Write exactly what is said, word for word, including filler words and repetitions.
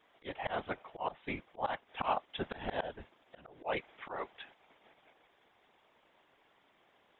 It has a glossy black top to the head and a white throat.